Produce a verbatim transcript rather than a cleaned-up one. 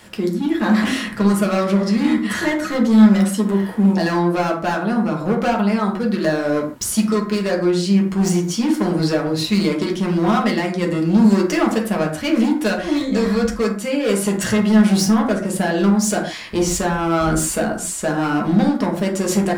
Accueillir. Comment ça va aujourd'hui ? Très très bien, merci beaucoup. Alors on va parler, on va reparler un peu de la psychopédagogie positive. On vous a reçu il y a quelques mois, mais là il y a des nouveautés. En fait, ça va très vite oui. de votre côté et c'est très bien, je sens, parce que ça lance et ça, ça, ça monte en fait cette